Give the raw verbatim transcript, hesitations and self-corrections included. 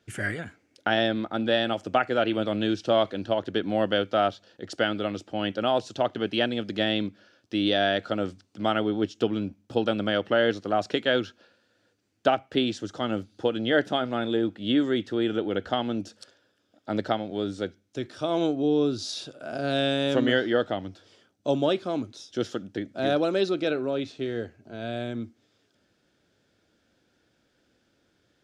Fair, yeah. Um, and then off the back of that, he went on News Talk and talked a bit more about that, expounded on his point, and also talked about the ending of the game, the uh, kind of the manner with which Dublin pulled down the Mayo players at the last kick-out. That piece was kind of put in your timeline, Luke. You retweeted it with a comment, and the comment was... Uh, the comment was... Um, from your, your comment. Oh, my comment? Just for... The, uh, well, I may as well get it right here. Um...